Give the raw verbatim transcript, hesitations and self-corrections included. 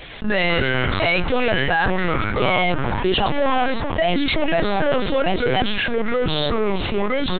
Ναι, ε, και όλα αυτά. Και πίσω μου δεν φορές φορές φορές